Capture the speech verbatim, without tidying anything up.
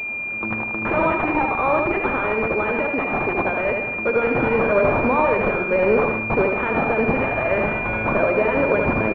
So once you have all of your ties lined up next to each other, we're going to use our smaller dumplings to attach them together. So again, we're